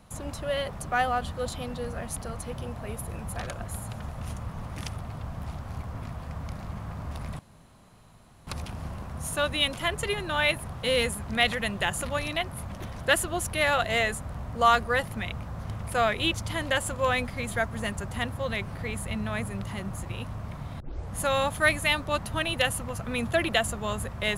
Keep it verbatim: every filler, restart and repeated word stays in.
Listen to it, biological changes are still taking place inside of us. So the intensity of noise is measured in decibel units. Decibel scale is logarithmic. So each ten decibel increase represents a tenfold increase in noise intensity. So for example, twenty decibels, I mean thirty decibels is